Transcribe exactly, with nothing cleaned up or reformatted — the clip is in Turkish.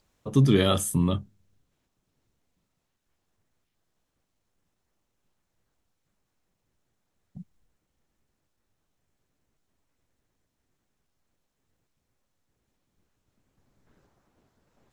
Tatlı duruyor aslında.